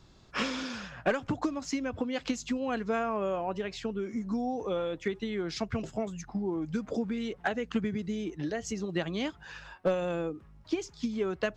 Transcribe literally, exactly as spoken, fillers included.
Alors pour commencer, ma première question, elle va euh, en direction de Hugo. Euh, tu as été euh, champion de France du coup euh, de Pro B avec le B B D la saison dernière. Euh, Qu'est-ce qui euh, t'a